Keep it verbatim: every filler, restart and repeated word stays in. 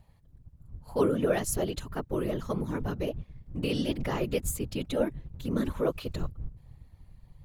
সৰু ল'ৰা-ছোৱালী থকা পৰিয়ালসমূহৰ বাবে দিল্লীত গাইডেড চিটি ট্যুৰ কিমান সুৰক্ষিত?